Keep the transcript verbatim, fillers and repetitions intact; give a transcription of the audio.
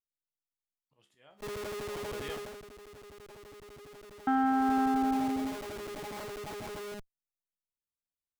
Hostia.